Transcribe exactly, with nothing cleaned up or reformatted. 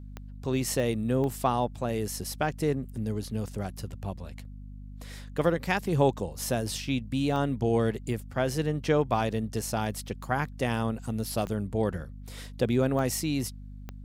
Police say no foul play is suspected and there was no threat to the public. Governor Kathy Hochul says she'd be on board if President Joe Biden decides to crack down on the southern border. W N Y C's